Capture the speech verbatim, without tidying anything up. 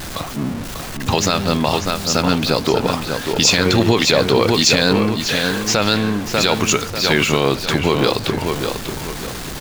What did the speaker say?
投三分吧，三分比较多吧。以前突破比较多，以前以前三分比较不准，所以说突破比较多。